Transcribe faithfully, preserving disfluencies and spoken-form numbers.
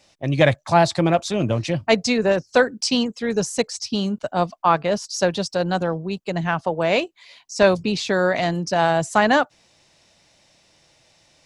And you got a class coming up soon, don't you? I do, the thirteenth through the sixteenth of August. So just another week and a half away. So be sure and uh, sign up.